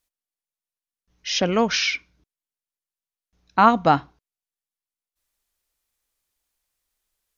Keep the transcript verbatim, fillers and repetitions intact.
שלוש, ארבע,